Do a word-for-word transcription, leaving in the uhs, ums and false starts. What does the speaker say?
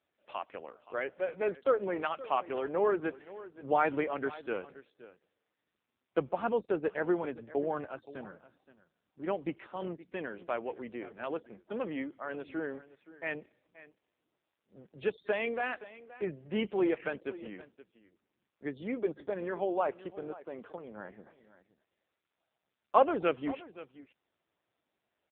popular, right? That, that's certainly not popular, nor is it widely understood. The Bible says that everyone is born a sinner. We don't become sinners by what we do. Now listen, some of you are in this room, and just saying that is deeply offensive to you, because you've been spending your whole life keeping this thing clean right here. Others of you